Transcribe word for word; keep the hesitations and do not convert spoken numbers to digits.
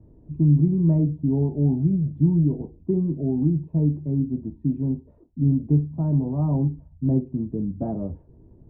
You can remake your or redo your thing or retake a, the decisions in this time around, making them better.